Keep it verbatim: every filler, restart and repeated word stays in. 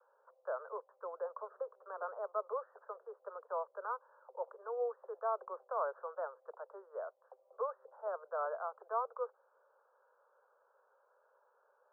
uppstod en konflikt mellan Ebba Busch från Kristdemokraterna och Nooshi Dadgostar från Vänsterpartiet. Busch hävdar att Dadgostar